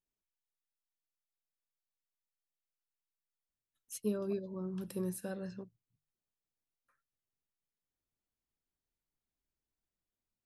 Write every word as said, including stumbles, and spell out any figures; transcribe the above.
Sí, obvio, Juanjo, tienes toda razón.